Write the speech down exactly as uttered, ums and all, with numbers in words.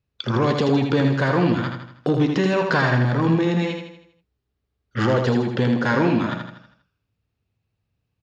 Roco wi pem karuma obiteo kare marom mene? Roco wi pem karuma